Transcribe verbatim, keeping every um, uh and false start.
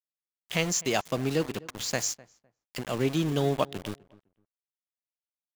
Hence, they are familiar with the process and already know what to do.